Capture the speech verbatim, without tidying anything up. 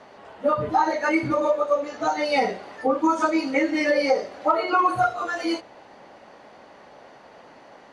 जो बेचारे गरीब लोगों को तो मिलता नहीं है, उनको जमीन मिल नहीं रही है। और इन लोगों सबको मैंने